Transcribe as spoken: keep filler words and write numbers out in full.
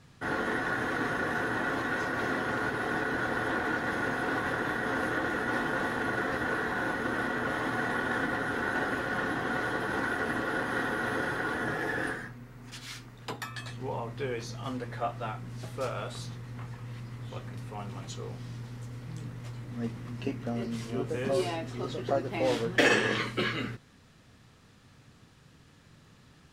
What I'll do is undercut that first, if I can find my tool. Like, keep going. A little bit close. Yeah, closer to the pan. Forward.